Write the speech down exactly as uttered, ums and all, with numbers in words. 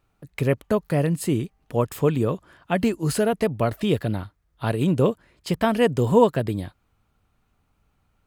Cryptocurrency portfolio ᱟᱹᱰᱤ ᱩᱥᱟᱹᱨᱟᱛᱮ ᱵᱟᱹᱲᱛᱤ ᱟᱠᱟᱱᱟ ᱟᱨ ᱤᱧ ᱫᱚ ᱪᱮᱛᱟᱱ ᱨᱮ ᱫᱚᱦᱚ ᱟᱠᱟᱫᱤᱧᱟᱹ ᱾